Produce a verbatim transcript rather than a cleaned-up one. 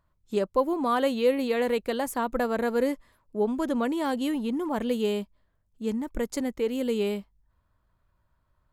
எப்பவும் மாலை ஏழு ஏழரைக்கெல்லாம் சாப்பிட வர்றவரு, ஒன்பது மணி ஆகியும் இன்னும் வரலயே... என்ன பிரச்சனை தெரியலயே...